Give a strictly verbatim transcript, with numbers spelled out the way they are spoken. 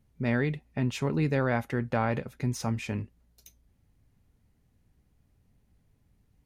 married, and shortly thereafter died of consumption.